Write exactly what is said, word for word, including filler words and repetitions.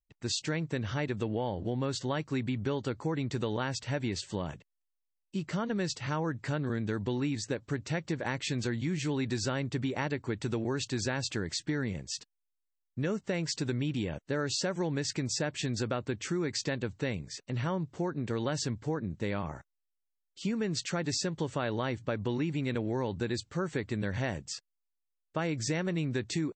the strength and height of the wall will most likely be built according to the last heaviest flood. Economist Howard Kunrunther believes that protective actions are usually designed to be adequate to the worst disaster experienced. No thanks to the media, there are several misconceptions about the true extent of things, and how important or less important they are. Humans try to simplify life by believing in a world that is perfect in their heads. By examining the two